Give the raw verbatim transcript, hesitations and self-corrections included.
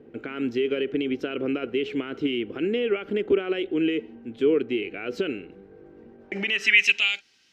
काम जे गरे पनि विचारभन्दा देशमाथि भन्ने राख्ने कुरालाई उनले जोड दिएका छन्।